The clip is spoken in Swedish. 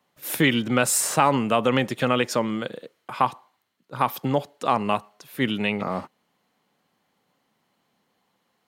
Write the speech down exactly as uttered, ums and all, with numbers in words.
fylld med sand. Hade de inte kunnat liksom haft, haft något annat fyllning? Ja.